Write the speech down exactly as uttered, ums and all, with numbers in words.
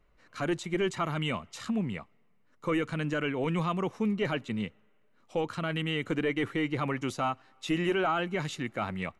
가르치기를 잘하며 참으며 거역하는 자를 온유함으로 훈계할지니 혹 하나님이 그들에게 회개함을 주사 진리를 알게 하실까 하며